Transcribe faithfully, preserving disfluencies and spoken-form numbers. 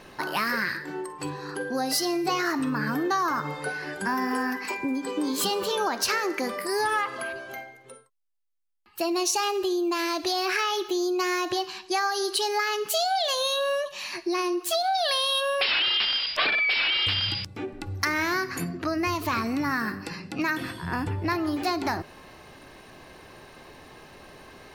呀，我现在很忙的，嗯，你你先听我唱个歌。在那山的那边，海的那边，有一群蓝精灵，蓝精灵。啊，不耐烦了，那嗯，那你再等。